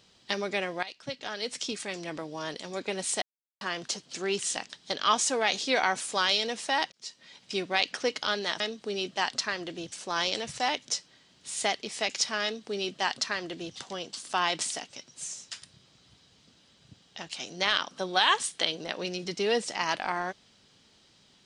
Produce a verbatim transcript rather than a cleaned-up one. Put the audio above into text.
And we're going to right click on its keyframe number one, and we're going to set time to three seconds. And also right here, our fly-in effect. If you right click on that time, we need that time to be fly-in effect. Set effect time, we need that time to be zero point five seconds. Okay, now the last thing that we need to do is add our